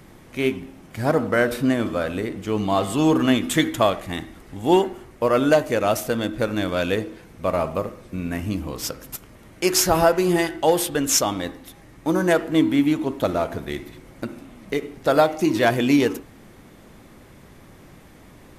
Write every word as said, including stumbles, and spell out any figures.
कि घर बैठने वाले जो माजूर नहीं ठीक ठाक हैं वो और अल्लाह के रास्ते में फिरने वाले बराबर नहीं हो सकते। एक सहाबी हैं औस बिन सामित, उन्होंने अपनी बीवी को तलाक दे दी। एक तलाक थी जाहिलियत